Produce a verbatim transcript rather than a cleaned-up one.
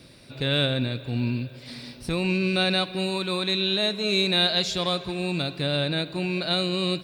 مكانكم ثم نقول للذين أشركوا مكانكم أنتم